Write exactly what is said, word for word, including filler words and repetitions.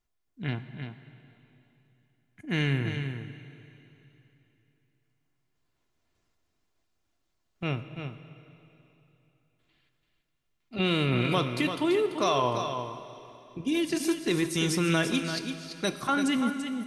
うん、うん。うん。うん、うん。うん。まあ、て、というか、芸術って別にそんな、一、なんか完全に